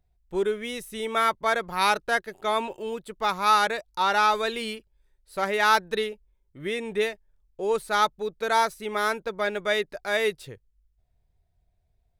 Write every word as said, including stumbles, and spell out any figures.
पूर्वी सीमापर भारतक कम ऊँच पहाड़ अरावली, सह्याद्री, विन्ध्य ओ सापुतरा सीमान्त बनबैत अछि।